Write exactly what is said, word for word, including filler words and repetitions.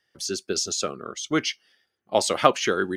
as business owners, which also helps Sherry